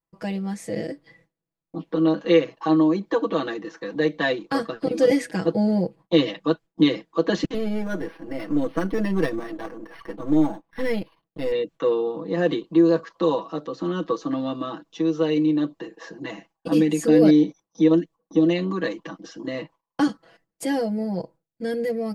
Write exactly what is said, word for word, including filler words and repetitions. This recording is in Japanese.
わかります？本当な、ええ、あの、行ったことはないですけど、大体わあ、本かります。当ですか？わおお。ええ、わええ、私はですね、もうさんじゅうねんぐらい前になるんですけども、はい。えっと、やはり留学と、あとその後そのまま駐在になってですね、アえ、メリすごい。カによ、よねんぐらいいたんですね。あ、じゃあもう、何でも